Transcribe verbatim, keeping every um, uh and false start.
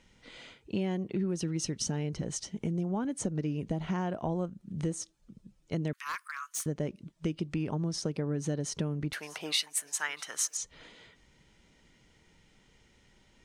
and who was a research scientist. And they wanted somebody that had all of this in their background so that they, they could be almost like a Rosetta Stone between patients and scientists.